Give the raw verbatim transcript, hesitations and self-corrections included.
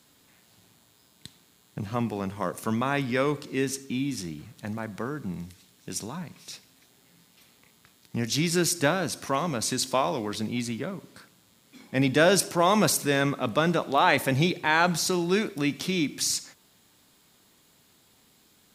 and humble in heart. For my yoke is easy and my burden is light. You know, Jesus does promise his followers an easy yoke. And he does promise them abundant life. And he absolutely keeps